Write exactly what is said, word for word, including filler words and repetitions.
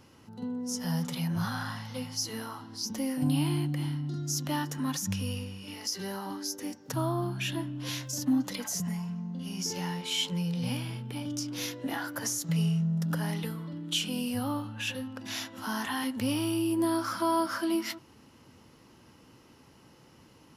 Задремали звезды в небе, спят морские звезды тоже. Смотрит сны изящный лебедь, мягко спит колючий ежик, воробей на хахле